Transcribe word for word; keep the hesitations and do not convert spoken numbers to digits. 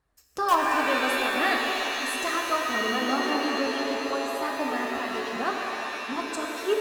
त अर्थव्यवस्थामा स्टार्टअपहरूमा लगानी गरिएको पैसाको मात्रा देखेर म चकित